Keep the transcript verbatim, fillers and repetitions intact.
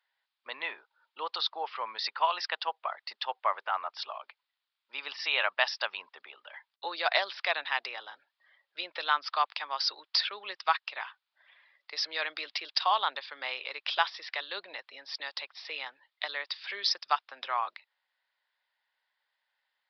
Men nu, låt oss gå från musikaliska toppar till toppar av ett annat slag. Vi vill se era bästa vinterbilder. Och jag älskar den här delen. Vinterlandskap kan vara så otroligt vackra. Det som gör en bild tilltalande för mig är det klassiska lugnet i en snötäckt scen eller ett fruset vattendrag.